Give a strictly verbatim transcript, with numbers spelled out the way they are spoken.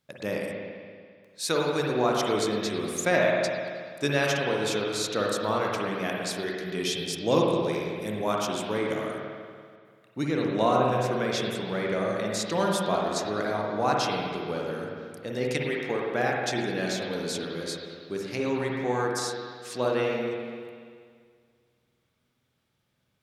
a day. So when the watch goes into effect, the National Weather Service starts monitoring atmospheric conditions locally and watches radar. We get a lot of information from radar and storm spotters who are out watching the weather, and they can report back to the National Weather Service with hail reports, flooding,